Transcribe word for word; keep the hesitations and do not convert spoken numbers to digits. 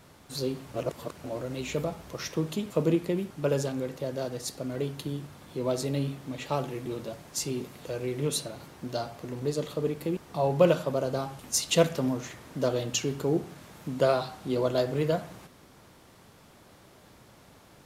زی غلط خلق مورنۍ ژبه پښتو کې خبرې کوي. بل ځانګړتیا دا ده چې په نړۍ کې یوازینی مشال ریډیو ده چې له ریډیو سره دا په لومړي ځل خبرې کوي. او بل خبره ده چې چېرته موږ دغه انټرویو کوو دا یوه لایبرري ده